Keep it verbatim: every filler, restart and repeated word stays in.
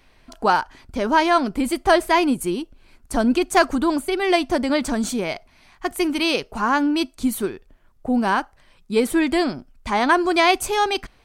과 대화형 디지털 사이니지, 전기차 구동 시뮬레이터 등을 전시해 학생들이 과학 및 기술, 공학, 예술 등 다양한 분야의 체험이